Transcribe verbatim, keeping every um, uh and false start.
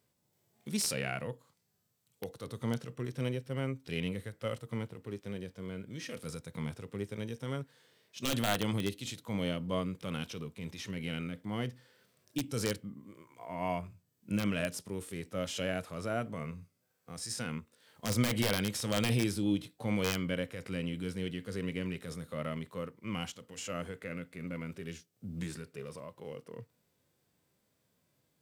visszajárok, oktatok a Metropolitan Egyetemen, tréningeket tartok a Metropolitan Egyetemen, műsort vezetek a Metropolitan Egyetemen, és nagy vágyam, hogy egy kicsit komolyabban tanácsadóként is megjelennek majd. Itt azért a nem lehetsz proféta a saját hazádban, azt hiszem, az megjelenik, szóval nehéz úgy komoly embereket lenyűgözni, hogy ők azért még emlékeznek arra, amikor másnaposan hökelnökként bementél és bűzlöttél az alkoholtól.